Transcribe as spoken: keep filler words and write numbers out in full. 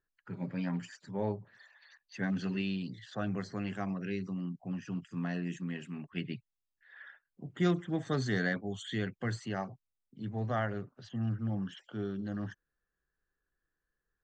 que acompanhámos de futebol. Tivemos ali só em Barcelona e Real Madrid um conjunto de médios mesmo ridículo. O que eu te vou fazer é vou ser parcial e vou dar assim uns nomes que ainda não